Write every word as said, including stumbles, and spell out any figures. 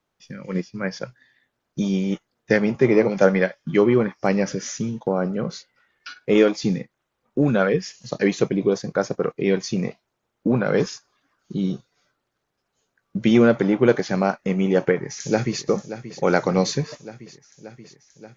Buenísima, buenísima esa. Y también te quería comentar, mira, yo vivo en España hace cinco años, he ido al cine una vez, o sea, he visto películas en casa, pero he ido al cine una vez y vi una película que se llama Emilia Pérez. ¿La has visto? ¿O la conoces?